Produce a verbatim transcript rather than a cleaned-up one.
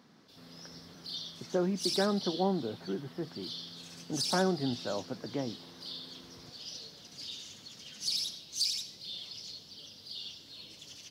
So he began to wander through the city and found himself at the gate.